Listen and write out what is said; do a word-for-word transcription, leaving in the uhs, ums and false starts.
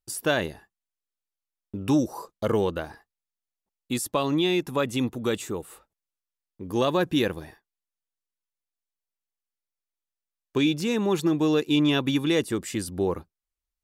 Стая. Дух рода. Исполняет Вадим Пугачев. Глава первая. По идее, можно было и не объявлять общий сбор.